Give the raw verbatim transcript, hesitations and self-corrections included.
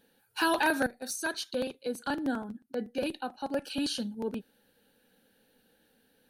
However, if such date is unknown, the date of publication will be